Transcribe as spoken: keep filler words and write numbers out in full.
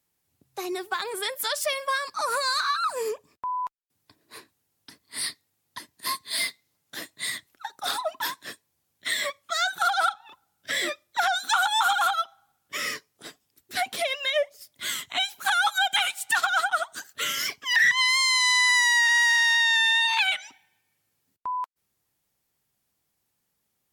Deine Wangen sind so schön warm. Oh. Warum? Warum? Warum? Beginn nicht. Ich brauche dich doch. Nein!